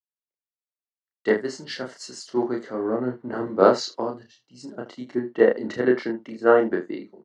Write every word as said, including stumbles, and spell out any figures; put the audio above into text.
Der Wissenschaftshistoriker Ronald Numbers ordnete diesen Artikel der Intelligent-Design-Bewegung